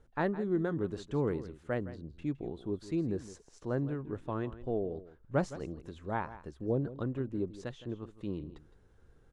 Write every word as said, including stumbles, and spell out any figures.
And we remember the stories of friends and pupils who have seen this slender, refined Pole wrestling with his wrath as one under the obsession of a fiend.